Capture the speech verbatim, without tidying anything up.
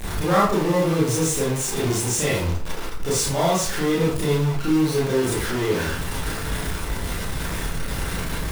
Throughout the world of existence, it is the same. The smallest creative thing proves that there is a creator.